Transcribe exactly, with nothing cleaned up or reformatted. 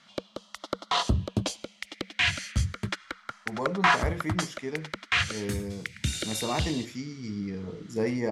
وبرضه انت عارف ايه المشكلة؟ آه، انا سمعت ان في آه، زي